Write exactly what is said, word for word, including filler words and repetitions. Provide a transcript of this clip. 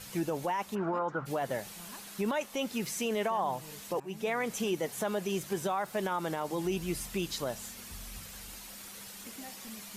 through the wacky world of weather. You might think you've seen it all, but we guarantee that some of these bizarre phenomena will leave you speechless.